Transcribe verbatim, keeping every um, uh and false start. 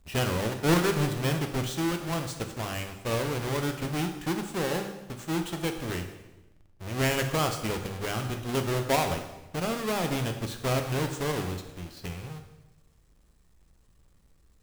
general ordered his men to pursue at once the flying foe in order to reap to the full the fruits of victory. They ran across the open ground to deliver a volley, but on arriving at the scrub no foe was to be seen.